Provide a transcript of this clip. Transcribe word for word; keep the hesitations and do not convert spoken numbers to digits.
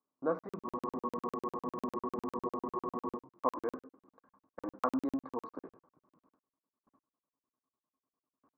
Nasi chocolate and onion toasted.